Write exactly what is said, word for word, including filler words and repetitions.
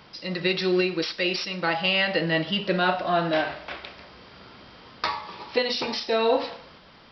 individually with spacing by hand and then heat them up on the finishing stove.